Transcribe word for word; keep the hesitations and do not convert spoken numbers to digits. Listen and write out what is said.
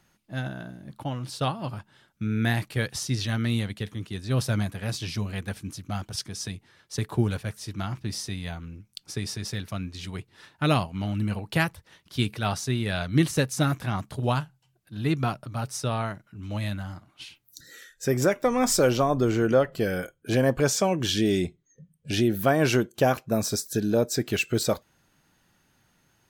euh, qu'on le sort, mais que si jamais il y avait quelqu'un qui a dit « Oh, ça m'intéresse », je jouerais définitivement parce que c'est, c'est cool, effectivement, puis c'est, euh, c'est, c'est, c'est le fun d'y jouer. Alors, mon numéro quatre, qui est classé euh, mille sept cent trente-trois, les ba- bâtisseurs Moyen-Âge. C'est exactement ce genre de jeu-là que j'ai l'impression que j'ai, j'ai vingt jeux de cartes dans ce style-là, tu sais, que je peux sortir